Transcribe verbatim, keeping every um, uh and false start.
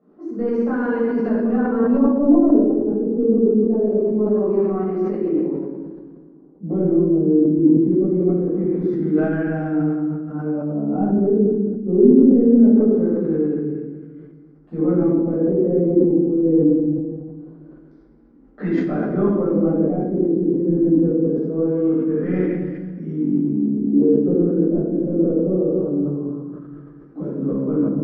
De esta legislatura, Mario, ¿cómo valoras la gestión política del equipo de gobierno en este tiempo? Bueno, en principio podríamos decir que similar a, a, a antes. Lo único que hay una cosa que, que bueno, parece que hay un poco de crispación por el marcaje que se tienen entre el P S O E y el P P, y esto nos está afectando a todos cuando, cuando bueno,